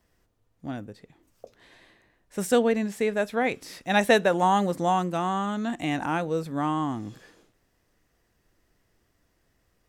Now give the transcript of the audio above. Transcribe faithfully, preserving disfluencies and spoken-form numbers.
One of the two. So still waiting to see if that's right. And I said that long was long gone, and I was wrong.